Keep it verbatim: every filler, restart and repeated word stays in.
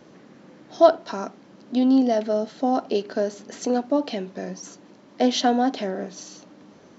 HortPark Unilever four Acres Singapore Campus and Shamah Terrace